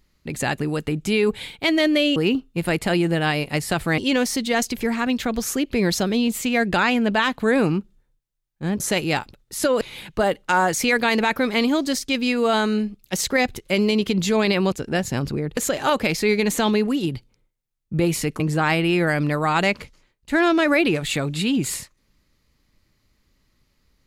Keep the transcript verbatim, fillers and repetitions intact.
exactly what they do. And then they, if I tell you that I, I suffer, you know, suggest if you're having trouble sleeping or something, you see our guy in the back room and set you up. So, but uh, see our guy in the back room and he'll just give you um, a script and then you can join it. And we'll, that sounds weird. It's like, okay, so you're going to sell me weed, basic anxiety, or I'm neurotic. Turn on my radio show. Jeez.